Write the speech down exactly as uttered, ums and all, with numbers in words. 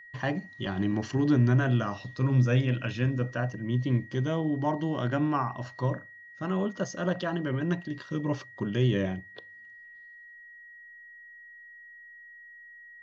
حاجة يعني المفروض ان انا اللي هحط لهم زي الاجندة بتاعت الميتنج كده وبرضو اجمع افكار. فانا قلت اسألك يعني بما انك ليك خبرة في الكلية يعني.